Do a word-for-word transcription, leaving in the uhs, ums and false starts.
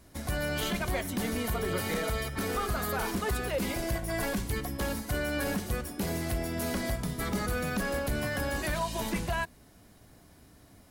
Chega pertinho de mim, essa beijoqueira. Vamos dançar, noite inteirinha. Eu vou ficar